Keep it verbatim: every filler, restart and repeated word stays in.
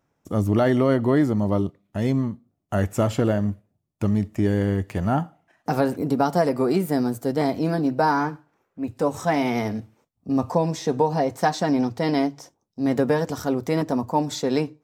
אז אולי לא אגואיזם, אבל האם ההצעה שלהם תמיד תהיה כנה? אבל דיברת על אגואיזם, אז אתה יודע, אם אני באה מתוך אה, מקום שבו ההצעה שאני נותנת, מדברת לחלוטין את המקום שלי,